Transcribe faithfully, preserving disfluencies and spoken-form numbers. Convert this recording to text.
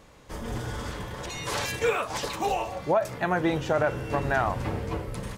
What am I being shot at from now?